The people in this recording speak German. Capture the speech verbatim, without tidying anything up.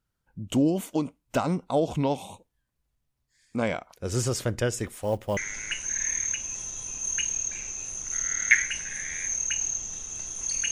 doof und dann auch noch, naja. Das ist das Fantastic Four Porn.